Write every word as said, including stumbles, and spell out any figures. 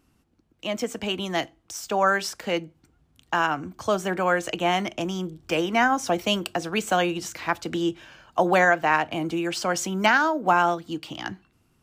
anticipating that stores could um, close their doors again any day now. So I think as a reseller, you just have to be aware of that and do your sourcing now while you can.